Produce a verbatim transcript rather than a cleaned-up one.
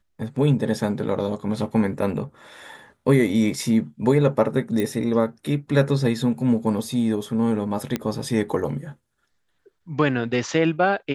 Es muy interesante, la verdad, lo que me estás comentando. Oye, y si voy a la parte de selva, ¿qué platos ahí son como conocidos, uno de los más ricos así de Colombia? Bueno, de selva.